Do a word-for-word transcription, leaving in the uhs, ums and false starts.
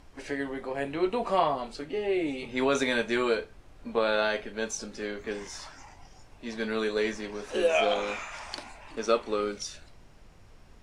we figured we'd go ahead and do a dual com. So yay! He wasn't gonna do it, but I convinced him to because he's been really lazy with his yeah. uh, his uploads.